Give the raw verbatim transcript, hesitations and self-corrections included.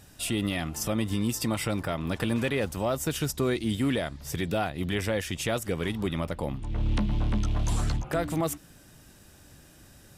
С вами Денис Тимошенко. На календаре двадцать шестое июля, среда, и ближайший час говорить будем о таком. Как в Москве...